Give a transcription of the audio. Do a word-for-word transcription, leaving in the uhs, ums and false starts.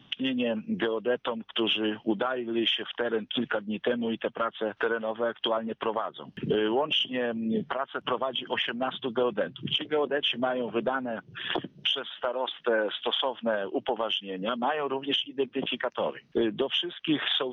wyjaśnienie geodetom, którzy udali się w teren kilka dni temu i te prace terenowe aktualnie prowadzą. Łącznie pracę prowadzi osiemnastu geodetów. Ci geodeci mają wydane przez starostę stosowne upoważnienia, mają również identyfikatory. Do wszystkich są